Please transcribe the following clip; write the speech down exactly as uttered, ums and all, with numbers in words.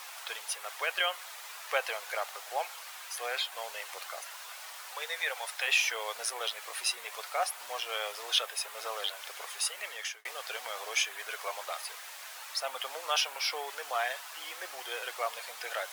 сторінці на Patreon, patreon крапка com слеш ноунеймподкаст. Ми не віримо в те, що незалежний професійний подкаст може залишатися незалежним та професійним, якщо він отримує гроші від рекламодавців. Саме тому в нашому шоу немає і не буде рекламних інтеграцій.